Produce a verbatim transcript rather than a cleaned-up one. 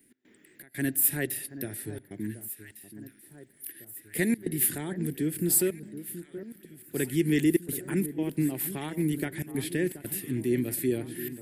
gar keine Zeit dafür haben. Kennen wir die Fragen, Bedürfnisse oder geben wir lediglich Antworten auf Fragen, die gar keiner gestellt hat in dem, was wir